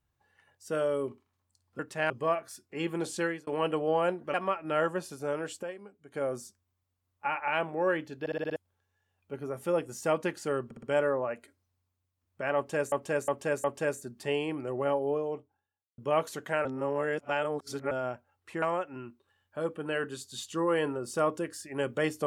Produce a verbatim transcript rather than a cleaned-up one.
So their town, the Bucks, even a series of one to one. But I'm not nervous is an understatement because I, I'm worried today because I feel like the Celtics are a better like battle test, test, test, tested team. And they're well oiled. The Bucks are kind of nowhere. I don't uh, pure talent and hoping they're just destroying the Celtics, you know, based on